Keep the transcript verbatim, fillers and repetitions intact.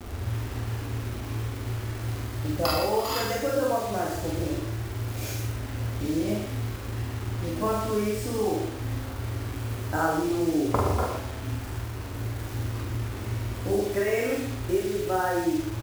Então a outra, depois eu volto mais um pouquinho. E enquanto isso, ali o, o creme, ele vai